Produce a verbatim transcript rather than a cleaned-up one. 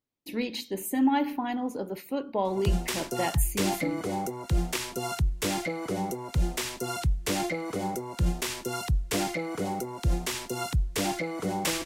reached the semi-finals of the Football League Cup that season.